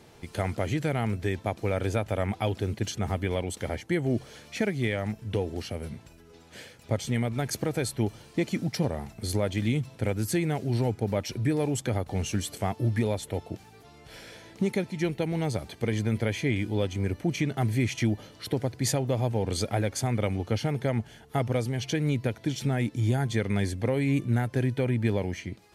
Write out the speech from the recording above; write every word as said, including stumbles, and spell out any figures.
Композитором, ды популяризатором аўтэнтычнага беларускага спеву Сергеем Доўгушавым. Пачнем аднак з пратэсту, які учора зладзілі традыцыйна ўжо побач беларускага консульства ў Беластоку. Некалькі дзён таму назад прэзідэнт Расіі Уладзімір Пуцін абвесціў, што падпісаў дагавор з Аляксандрам Лукашэнкам аб размяшчэнні тактычнай ядзернай зброі на тэрыторыі Беларусі.